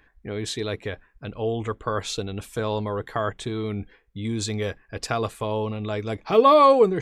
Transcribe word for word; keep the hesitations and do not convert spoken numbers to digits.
You know, you see like a an older person in a film or a cartoon using a, a telephone and like like hello, and they're